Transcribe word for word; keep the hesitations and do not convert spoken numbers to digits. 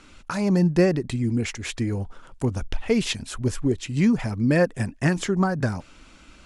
I am indebted to you, Mister Steele, for the patience with which you have met and answered my doubt.